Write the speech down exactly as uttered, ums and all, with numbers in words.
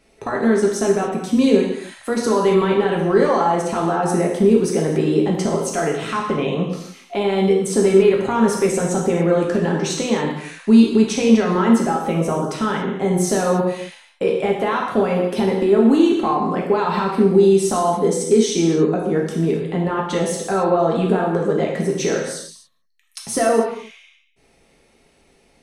partner is upset about the commute, first of all, they might not have realized how lousy that commute was going to be until it started happening. And so they made a promise based on something they really couldn't understand. We we change our minds about things all the time. And so it, at that point, can it be a we problem? Like, wow, how can we solve this issue of your commute? And not just, oh, well, you got to live with it because it's yours. So